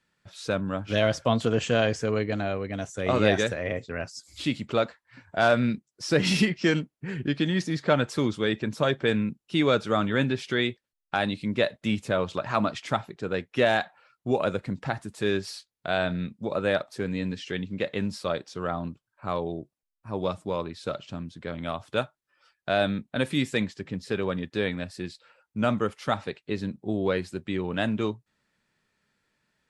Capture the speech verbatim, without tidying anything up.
SEMrush. They're a sponsor of the show, so we're gonna we're gonna say oh, yes to A H R S. Cheeky plug. Um, so you can you can use these kind of tools where you can type in keywords around your industry, and you can get details like how much traffic do they get, what are the competitors, um, what are they up to in the industry, and you can get insights around how how worthwhile these search terms are going after. Um, and a few things to consider when you're doing this is number of traffic isn't always the be all and end all.